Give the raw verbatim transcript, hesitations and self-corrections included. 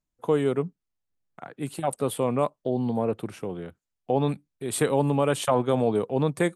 Koyuyorum. İki hafta sonra on numara turşu oluyor. Onun e, şey on numara şalgam oluyor. Onun tek